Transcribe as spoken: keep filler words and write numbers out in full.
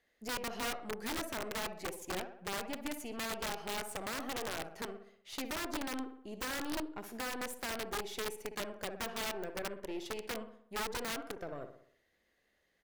जयः मुघलसाम्राज्यस्य वायव्यसीमायाः समाहरणार्थं शिवाजिनम् इदानीम् अफ्घानिस्तानदेशे स्थितं कन्दहार् नगरं प्रेषयितुं योजनां कृतवान्।